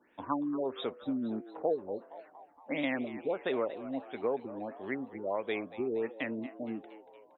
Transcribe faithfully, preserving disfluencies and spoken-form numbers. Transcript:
Homeless Supreme Court, and I guess they were asked to go back, redraw. They did, and, and